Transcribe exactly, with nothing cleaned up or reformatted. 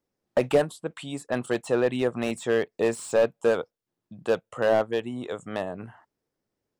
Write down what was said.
Against the peace and fertility of nature is set the depravity of man.